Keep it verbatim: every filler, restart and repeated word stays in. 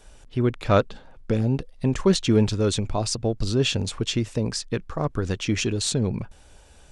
He would cut, bend, and twist you into those impossible positions which he thinks it proper that you should assume.